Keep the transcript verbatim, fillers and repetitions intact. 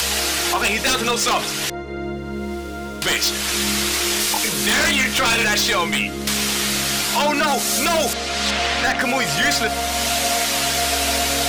Okay, he's down to no subs. Bitch. Dare you try that shit on me? Oh no, no! That Kamui is useless.